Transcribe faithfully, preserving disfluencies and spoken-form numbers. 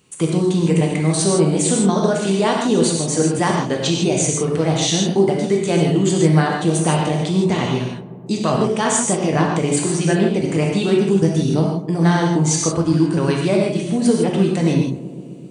Ste talking track non sono in nessun modo affiliati o sponsorizzati da G P S Corporation o da chi detiene l'uso del marchio Star Trek in Italia. Il podcast ha carattere esclusivamente ricreativo e divulgativo, non ha alcun scopo di lucro e viene diffuso gratuitamente.